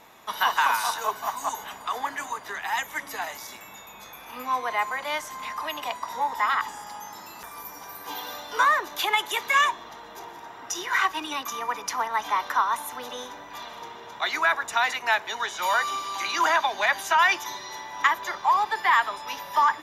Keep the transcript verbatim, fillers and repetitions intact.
So cool. I wonder what they're advertising. Well, whatever it is, they're going to get coal fast. Mom, can I get that? Do you have any idea what a toy like that costs, sweetie? Are you advertising that new resort? Do you have a website? After all the battles we fought